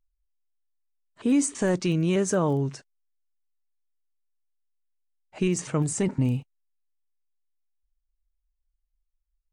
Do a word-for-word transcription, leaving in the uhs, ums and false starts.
He's thirteen years old. He's from Sydney.